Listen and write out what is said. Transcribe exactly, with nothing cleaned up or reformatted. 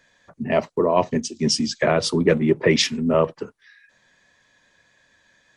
half-court offense against these guys. So we got to be patient enough to